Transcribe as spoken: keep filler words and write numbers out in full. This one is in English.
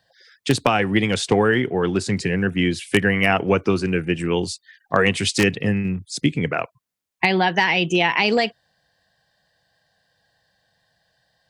just by reading a story or listening to interviews, figuring out what those individuals are interested in speaking about. I love that idea. I like